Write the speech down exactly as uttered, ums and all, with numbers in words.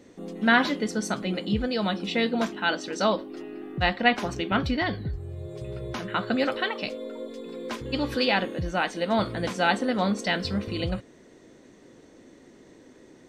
Imagine if this was something that even the almighty Shogun was powerless to resolve. Where could I possibly run to then? And how come you're not panicking? People flee out of a desire to live on, and the desire to live on stems from a feeling of